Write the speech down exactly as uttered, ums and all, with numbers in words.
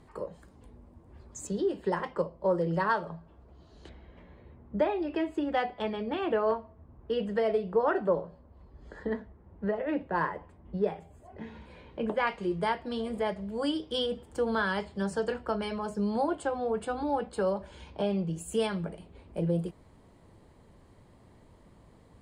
Sí, flaco o delgado. Then you can see that en enero, it's very gordo. Very fat. Yes. Exactly. That means that we eat too much. Nosotros comemos mucho, mucho, mucho en diciembre. El veinte